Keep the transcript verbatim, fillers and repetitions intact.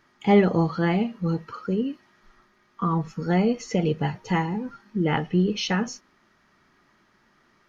Elle aurait repris, en vraie célibataire, la vie chaste.